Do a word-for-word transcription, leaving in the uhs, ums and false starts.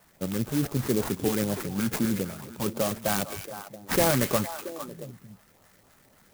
Um, and please consider supporting us on YouTube and on the podcast app, sharing the content.